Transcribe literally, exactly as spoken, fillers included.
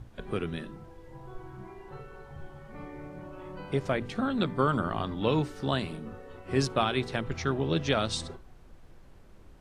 I put them in. If I turn the burner on low flame, his body temperature will adjust